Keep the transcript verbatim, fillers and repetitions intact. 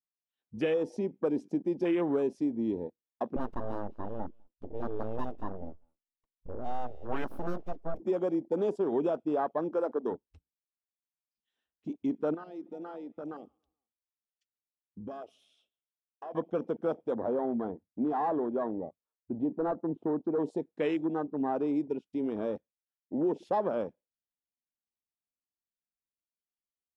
जैसी परिस्थिति चाहिए वैसी दी है। अपना कल्याण करना, अपना मंगल करना, वासना की पूर्ति अगर इतने से हो जाती है, आप अंक रख दो कि इतना इतना इतना, बस अब कृतकृत्य भयऊ मैं, निहाल हो जाऊंगा। तो जितना तुम सोच रहे हो उससे कई गुना तुम्हारे ही दृष्टि में है, वो सब है।